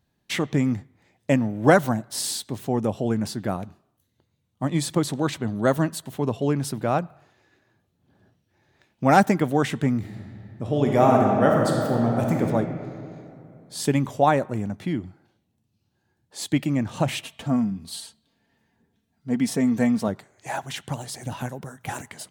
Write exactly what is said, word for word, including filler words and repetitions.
worshiping in reverence before the holiness of God. Aren't you supposed to worship in reverence before the holiness of God? When I think of worshiping the holy God in reverence before Him, I think of like sitting quietly in a pew, speaking in hushed tones, maybe saying things like, yeah, we should probably say the Heidelberg Catechism.